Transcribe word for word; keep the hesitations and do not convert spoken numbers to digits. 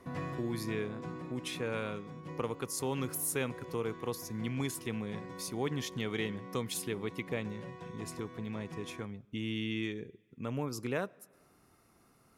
пузе, куча провокационных сцен, которые просто немыслимы в сегодняшнее время, в том числе в Ватикане, если вы понимаете, о чем я. И, на мой взгляд,